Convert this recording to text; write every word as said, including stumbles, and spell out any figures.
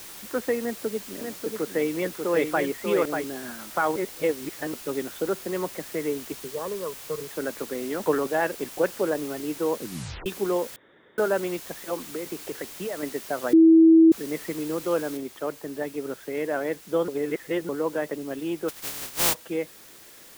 El procedimiento que tenemos, el procedimiento es fallecido, en una fauna, lo que nosotros tenemos que hacer es identificar el autor que hizo el atropello, colocar el cuerpo del animalito en el vehículo, la administración ve que efectivamente está rayado. En ese minuto el administrador tendrá que proceder a ver dónde se coloca este animalito, que